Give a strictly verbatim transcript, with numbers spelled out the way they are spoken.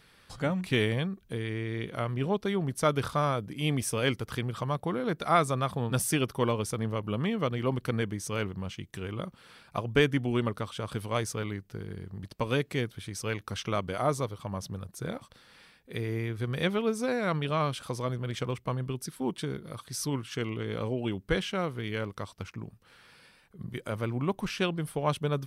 גם? כן, האמירות היו מצד אחד, אם ישראל תתחיל מלחמה כוללת, אז אנחנו נסיר את כל הרסנים והבלמים, ואני לא מקנה בישראל ומה שיקרה לה. הרבה דיבורים על כך שהחברה הישראלית מתפרקת, ושישראל כשלה בעזה וחמאס מנצח. ומעבר לזה, האמירה שחזרה נדמה לי שלוש פעמים ברציפות, שהחיסול של ארורי הוא פשע, ויהיה על כך תשלום. אבל הוא לא קושר במפורש בין